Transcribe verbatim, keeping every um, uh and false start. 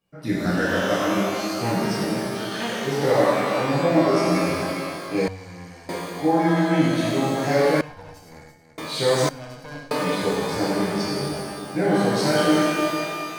っていう考え方なんですよね。ですから、この本はですね、えー、こういうふうに自分を変えたい幸せな人をたくさんいるんですけど、でもその最初に